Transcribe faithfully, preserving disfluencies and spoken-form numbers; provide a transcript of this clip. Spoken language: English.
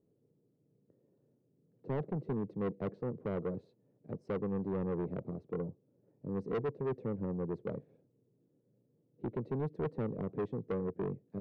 Tad continued to make excellent progress at Southern Indiana Rehab Hospital and was able to return home with his wife. He continues to attend outpatient therapy at